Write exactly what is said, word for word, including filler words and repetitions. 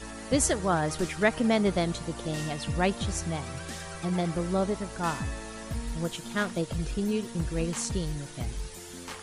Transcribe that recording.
This it was which recommended them to the king as righteous men, and men beloved of God, on which account they continued in great esteem with him.